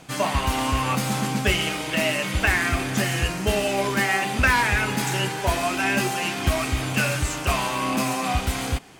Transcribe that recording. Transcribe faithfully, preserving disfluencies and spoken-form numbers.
Far, build a fountain, moor and mountain, following yonder star.